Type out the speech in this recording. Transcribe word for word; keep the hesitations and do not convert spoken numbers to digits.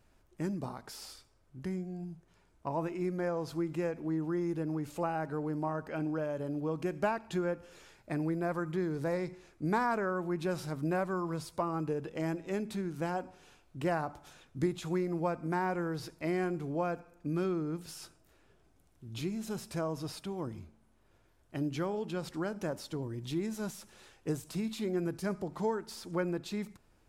Inbox. Ding. All the emails we get, we read and we flag or we mark unread, and we'll get back to it, and we never do. They matter, we just have never responded. And into that gap between what matters and what moves, Jesus tells a story. And Joel just read that story. Jesus is teaching in the temple courts when the chief